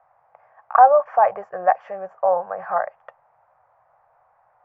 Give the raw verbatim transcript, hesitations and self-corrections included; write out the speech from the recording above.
I will fight this election with all my heart.